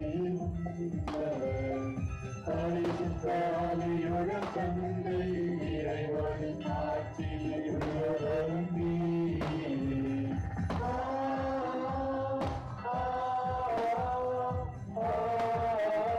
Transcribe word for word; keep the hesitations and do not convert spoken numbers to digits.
காலியுடன் தந்தை இறைவனின் ஆட்சியில் அருந்தி